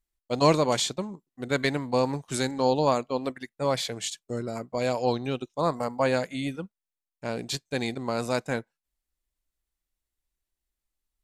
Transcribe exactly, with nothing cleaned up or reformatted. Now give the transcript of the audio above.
Ben orada başladım. Bir de benim babamın kuzeninin oğlu vardı. Onunla birlikte başlamıştık böyle abi. Bayağı oynuyorduk falan. Ben bayağı iyiydim. Yani cidden iyiydim. Ben zaten